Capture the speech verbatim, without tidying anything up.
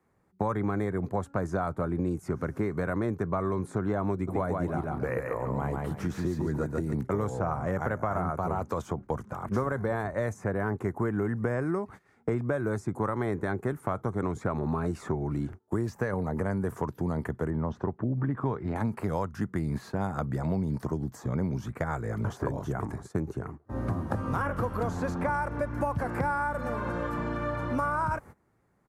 può rimanere un po' spaesato all'inizio perché veramente ballonzoliamo di qua e di là. Beh, ormai chi ci segue da tempo lo sa, è preparato, ha imparato a sopportarci. Dovrebbe essere anche quello il bello, e il bello è sicuramente anche il fatto che non siamo mai soli. Questa è una grande fortuna anche per il nostro pubblico, e anche oggi, pensa, abbiamo un'introduzione musicale al nostro sentiamo, ospite. Sentiamo. Marco, grosse scarpe, poca carne. Mar-